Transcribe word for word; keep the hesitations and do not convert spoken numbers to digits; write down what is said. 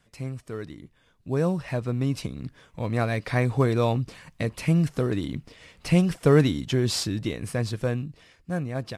ten thirty, we'll have a meeting. 我们要来开会咯。At ten thirty, ten thirty 就是十点三十分。那你要讲